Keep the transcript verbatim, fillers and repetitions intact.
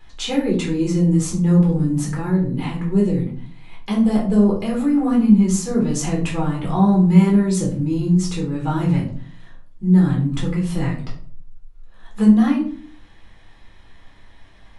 cherry trees in this nobleman's garden had withered, and that though every one in his service had tried all manners of means to revive it, none took effect. The knight